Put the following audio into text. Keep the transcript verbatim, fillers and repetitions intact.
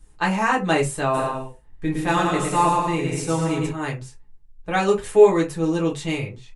I had myself been found to solve things so many times that I looked forward to a little change.